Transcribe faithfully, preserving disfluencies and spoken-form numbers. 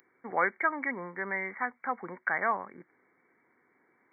월 평균 임금을 살펴보니까요. 이